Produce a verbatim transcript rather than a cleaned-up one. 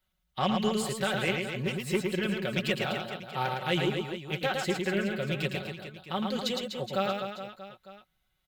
ᱟᱢ ᱫᱚ ᱥᱮᱛᱟᱜ ᱨᱮ ᱢᱤᱫ ᱥᱤᱯᱴ ᱨᱮᱢ ᱠᱟᱹᱢᱤ ᱠᱮᱫᱟ ᱟᱨ ᱟᱭᱩᱵ ᱮᱴᱟᱜ ᱥᱤᱯᱴ ᱨᱮᱢ ᱠᱟᱹᱢᱤ ᱠᱮᱫᱟ᱾ ᱟᱢ ᱫᱚ ᱪᱮᱫ ᱚᱠᱟ